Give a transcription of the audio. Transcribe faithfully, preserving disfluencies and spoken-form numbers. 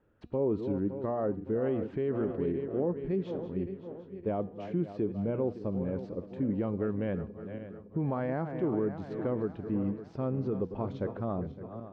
Supposed to regard very favorably or patiently the obtrusive meddlesomeness of two younger men, whom I afterward discovered to be sons of the Pasha Khan.